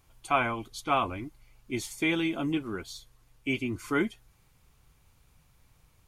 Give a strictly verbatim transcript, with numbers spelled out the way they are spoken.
tailed starling is fairly omnivorous, eating fruit.